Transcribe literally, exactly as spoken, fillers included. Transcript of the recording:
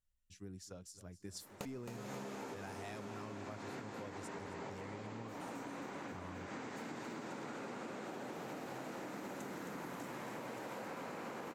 really sucks. It's like this feeling that I had when I was watching Snowfall just isn't there anymore. Um,